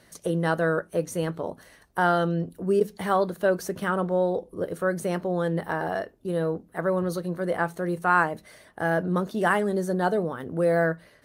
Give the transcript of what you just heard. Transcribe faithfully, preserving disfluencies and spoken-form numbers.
Another example. Um, we've held folks accountable, for example, when, uh, you know, everyone was looking for the F thirty-five. Uh, Monkey Island is another one where